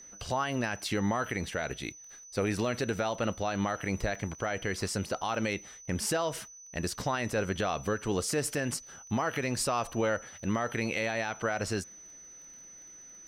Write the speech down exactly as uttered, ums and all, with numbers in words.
applying that to your marketing strategy. So he's learned to develop and apply marketing tech and proprietary systems to automate himself and his clients out of a job. Virtual assistants, marketing software, and marketing A I apparatuses.